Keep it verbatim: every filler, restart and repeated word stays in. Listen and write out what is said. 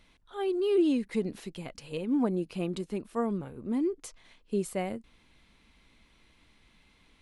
"I knew you couldn't forget him when you came to think for a moment," he said.